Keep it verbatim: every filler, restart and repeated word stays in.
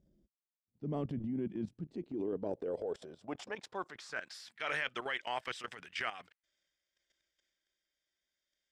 The mounted unit is particular about their horses, which makes perfect sense. Gotta have the right officer for the job.